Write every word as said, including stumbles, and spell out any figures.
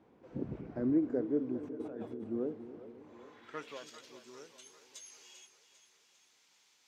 hammering करके दूसरे side से जो है फर्स्ट वाला जो है